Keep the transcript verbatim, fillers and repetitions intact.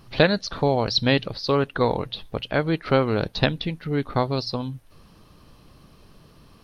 The planet's core is made of solid gold, but every traveler attempting to recover some